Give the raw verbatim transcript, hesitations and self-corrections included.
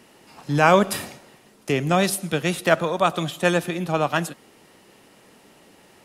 Laut dem neuesten Bericht der Beobachtungsstelle für Intoleranz